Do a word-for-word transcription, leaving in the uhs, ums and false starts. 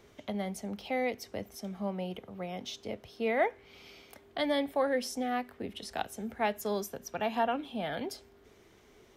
and then some carrots with some homemade ranch dip here. And then for her snack, we've just got some pretzels. That's what I had on hand.